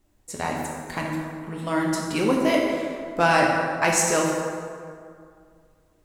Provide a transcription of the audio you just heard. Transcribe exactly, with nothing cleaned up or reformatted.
that I've kind of learned to deal with it, but I still